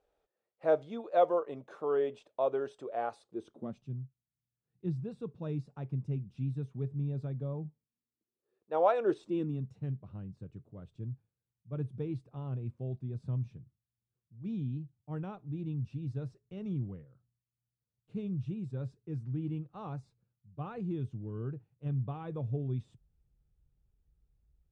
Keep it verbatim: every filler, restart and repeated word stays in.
Have you ever encouraged others to ask this question? Is this a place I can take Jesus with me as I go? Now, I understand the intent behind such a question, but it's based on a faulty assumption. We are not leading Jesus anywhere. King Jesus is leading us by his word and by the Holy Spirit.